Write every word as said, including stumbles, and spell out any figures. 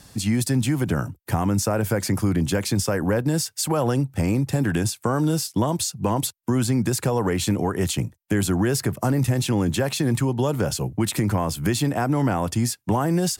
is used in Juvederm. Common side effects include injection site redness, swelling, pain, tenderness, firmness, lumps, bumps, bruising, discoloration, or itching. There's a risk of unintentional injection into a blood vessel, which can cause vision abnormalities, blindness,